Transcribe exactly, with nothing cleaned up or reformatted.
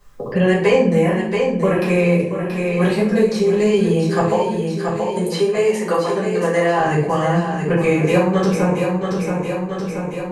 Pero depende, ¿ah? Depende, ¿ah? Porque, por Porque, ejemplo, en por Chile ejemplo, en y en Chile Japón, y en en Japón, Chile se en comportan de Chile se manera comportan de adecuada, manera porque, adecuada, digamos, nosotros porque, estamos, digamos, nosotros estamos, digamos, nosotros estamos, digamos,